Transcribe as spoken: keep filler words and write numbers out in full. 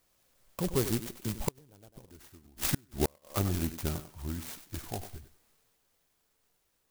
Composite, ils proviennent d'un apport de chevaux suédois, américains, russes et français.